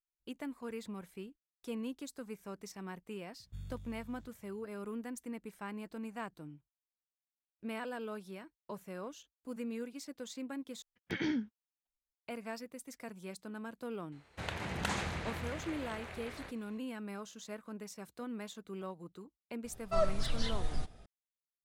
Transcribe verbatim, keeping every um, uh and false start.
Ήταν χωρίς μορφή, και νίκε στο βυθό της αμαρτίας, το Πνεύμα του Θεού αιωρούνταν στην επιφάνεια των υδάτων. Με άλλα λόγια, ο Θεός, που δημιούργησε το σύμπαν και εργάζεται στις καρδιές των αμαρτωλών. Ο Θεός μιλάει και έχει κοινωνία με όσους έρχονται σε Αυτόν μέσω του Λόγου Του, εμπιστευόμενοι στον Λόγο.